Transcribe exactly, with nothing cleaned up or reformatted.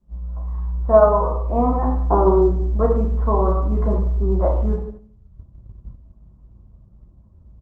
So in um, with these tools, you can see that you